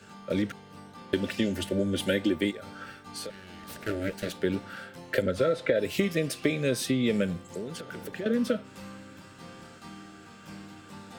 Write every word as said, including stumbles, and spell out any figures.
Og lige med kniven for struben, hvis man ikke leverer, så kan du ikke spille. Kan man så skære det helt ind til benet og sige, jamen, uden så kan det forkert ind så?